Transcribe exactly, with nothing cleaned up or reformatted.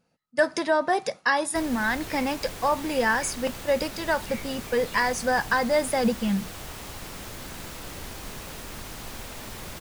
Doctor Robert Eisenman connected Oblias with Protector of the People, as were other Zaddikim.